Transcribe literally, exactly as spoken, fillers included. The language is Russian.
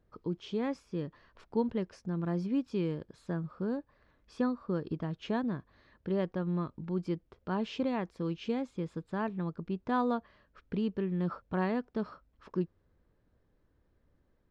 участие в комплексном развитии Санхэ, Сянхэ и Дачана. При этом будет поощряться участие социального капитала в прибыльных проектах, включая